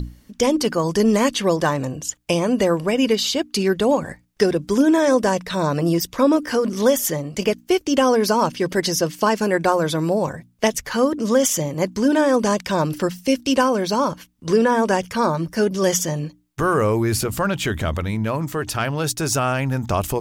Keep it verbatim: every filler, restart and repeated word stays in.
Dentigold and natural diamonds. And they're ready to ship to your door. Go to Blue Nile dot com and use promo code LISTEN to get fifty dollars off your purchase of five hundred dollars or more. That's code LISTEN at Blue Nile dot com for fifty dollars off. Blue Nile dot com, code LISTEN. Burrow is a furniture company known for timeless design and thoughtful